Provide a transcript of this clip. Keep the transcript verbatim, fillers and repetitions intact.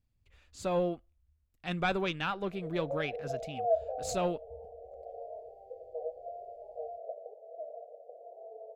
So, and by the way, not looking real great as a team. So,